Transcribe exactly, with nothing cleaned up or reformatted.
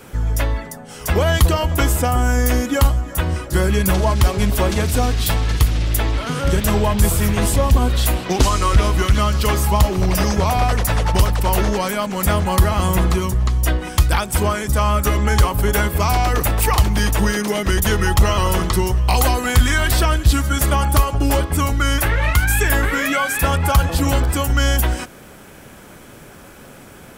Wake up beside you. Girl, you know I'm longing for your touch. You know I'm missing you so much. Woman, I love you not just for who you are, but for who I am when I'm around you. That's why it's hard when me off it far from the queen when me give me crown to. Our relationship is not a boat to me, serious, not a joke to me.